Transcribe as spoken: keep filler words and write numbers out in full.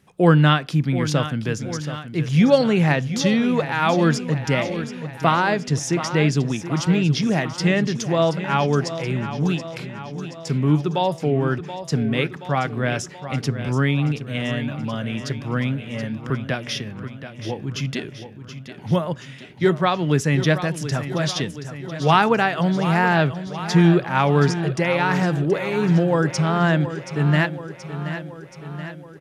or not keeping or yourself not in business. Yourself in if business. you only had you two only had hours two a day, hours five to six five days a week, which means you had ten to twelve hours a week to move the ball forward, to make progress, and to bring in money, to bring in production, what would you do? Well, you're probably saying, Jeff, that's a tough question. Why would I only have two hours a day? I have way more time than that.